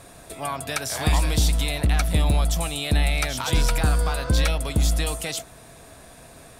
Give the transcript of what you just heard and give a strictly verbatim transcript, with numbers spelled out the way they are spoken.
When I'm dead asleep, I'm Michigan, F, he on one twenty in a A M G. I just got up out of jail, but you still catch me.